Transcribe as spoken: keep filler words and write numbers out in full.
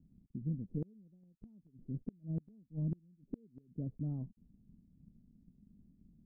He's interfering with our accounting system, and I don't want it interfered with just now.